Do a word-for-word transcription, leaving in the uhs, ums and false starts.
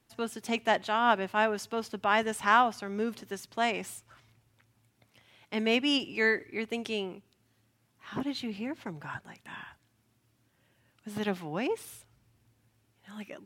supposed to take that job, if I was supposed to buy this house or move to this place. And maybe you're you're thinking, how did you hear from God like that? Was it a voice? You know, like